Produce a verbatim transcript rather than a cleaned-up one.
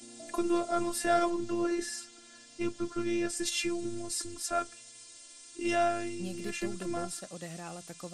Quando anunciaram o dois, eu procurei assistir um, assim, sabe? E aí, Někdy tou dobou se odehrála taková